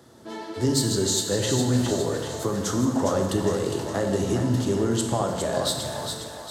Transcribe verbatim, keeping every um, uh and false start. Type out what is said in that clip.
This is a special report from True Crime Today and the Hidden Killers podcast.